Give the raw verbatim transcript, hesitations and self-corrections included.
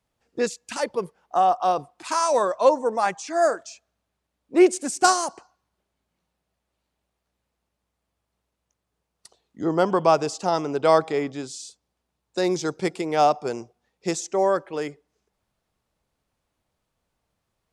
this type of, uh, of power over my church needs to stop. You remember by this time in the Dark Ages, things are picking up, and historically,